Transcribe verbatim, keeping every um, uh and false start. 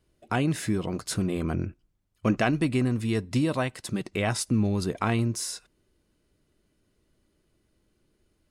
Einführung zu nehmen. Und dann beginnen wir direkt mit ersten Mose eins,